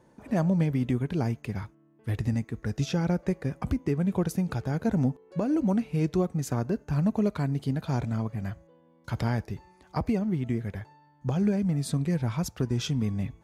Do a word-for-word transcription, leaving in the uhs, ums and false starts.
යමු මේ වීඩියෝ එකට ලයික් එකක්. වැඩි දෙනෙක්ගේ ප්‍රතිචාරات එක්ක අපි දෙවැනි කොටසෙන් කතා කරමු බල්ලෝ මොන හේතුවක් නිසාද තනකොළ කන්නේ කියන කාරණාව ගැන. කතා ඇති. අපි යම් වීඩියෝ එකට. බල්ලෝ ඇයි මිනිස්සුන්ගේ රහස් ප්‍රදේශෙින් ඉන්නේ?